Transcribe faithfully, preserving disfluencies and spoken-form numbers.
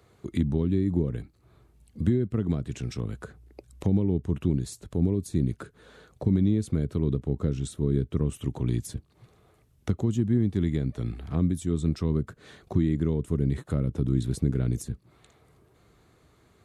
i bolje i gore. Bio je pragmatičan čovek, pomalo oportunist, pomalo cinik, kome nije smetalo da pokaže svoje trostruko lice. Takođe je bio inteligentan, ambiciozan čovek koji je igrao otvorenih karata do izvesne granice.